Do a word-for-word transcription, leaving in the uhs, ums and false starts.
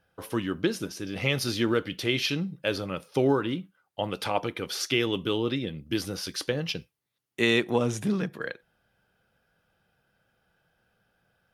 for your business. It enhances your reputation as an authority on the topic of scalability and business expansion. It was deliberate.